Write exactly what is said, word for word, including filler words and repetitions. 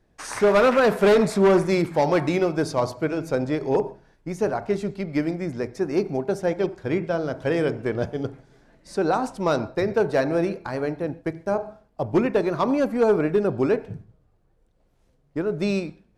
So one of my friends who was the former dean of this hospital, Sanjay Oak, he said, Rakesh, you keep giving these lectures, ek motorcycle kharid dalna, khade rakh dena, you know. So last month, tenth of January, I went and picked up a Bullet again. How many of you have ridden a Bullet? You know, the